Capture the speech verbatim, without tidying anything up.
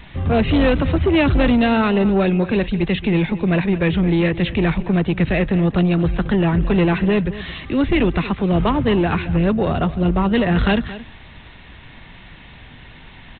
في تفاصيل أخبارنا، أعلن المكلف بتشكيل الحكومة الحبيبة الجملية تشكيل حكومة كفاءة وطنية مستقلة عن كل الأحزاب، يثير تحفظ بعض الأحزاب ورفض البعض الآخر